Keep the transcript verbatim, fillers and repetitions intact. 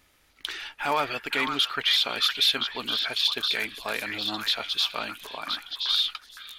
However, the game was criticized for simple and repetitive gameplay and an unsatisfying climax.